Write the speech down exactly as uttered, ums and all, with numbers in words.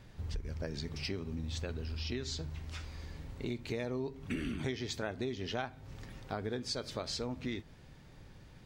secretário executivo do Ministério da Justiça, e quero registrar desde já a grande satisfação que